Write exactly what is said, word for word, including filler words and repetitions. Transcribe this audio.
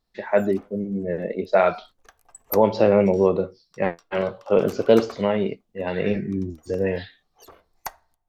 في حد يكون يساعده. هو مسهل على الموضوع ده يعني. الذكاء الاصطناعي يعني ايه من زمان